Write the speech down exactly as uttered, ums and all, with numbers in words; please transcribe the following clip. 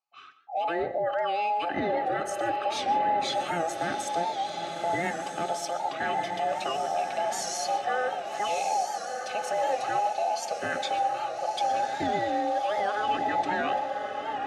That's that missionaries has that stuff. And at a certain time to do a job that you can super it takes a little time to get used to that. But to order what you do.